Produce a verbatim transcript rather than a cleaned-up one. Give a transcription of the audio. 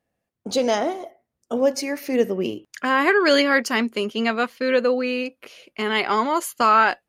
Jeanette, what's your food of the week? I had a really hard time thinking of a food of the week, and I almost thought